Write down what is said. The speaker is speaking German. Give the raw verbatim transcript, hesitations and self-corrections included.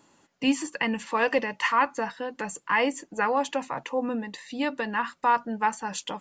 Dies ist eine Folge der Tatsache, dass Eis Sauerstoffatome mit vier benachbarten Wasserstoffen